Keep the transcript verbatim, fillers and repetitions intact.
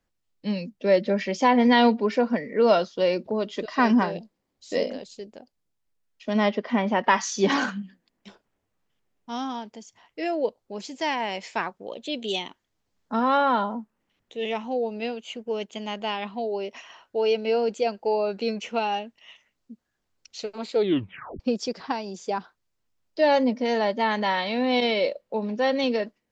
嗯，对，就是夏天家又不是很热，所以过去看看，对对，是对，的，是的。顺带去看一下大西洋。啊，但是因为我我是在法国这边，啊，对，然后我没有去过加拿大，然后我也我也没有见过冰川，什么时候有可以去看一下？对啊，你可以来加拿大，因为我们在那个